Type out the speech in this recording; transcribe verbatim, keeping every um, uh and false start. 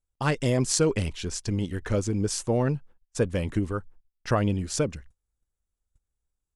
"I am so anxious to meet your cousin, Miss Thorne," said Vancouver, trying a new subject.